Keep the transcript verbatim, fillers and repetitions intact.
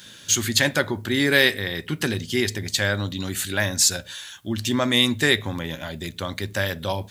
sufficiente a coprire eh, tutte le richieste che c'erano di noi freelance ultimamente, come hai detto anche te, dopo